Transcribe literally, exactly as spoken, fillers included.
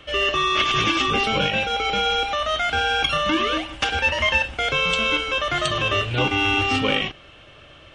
This way. Nope, this way.